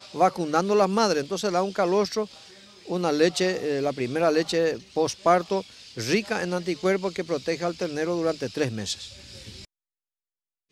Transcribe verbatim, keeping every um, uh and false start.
vacunando a las madres, entonces da un calostro, una leche, eh, la primera leche postparto, rica en anticuerpos que protege al ternero durante tres meses.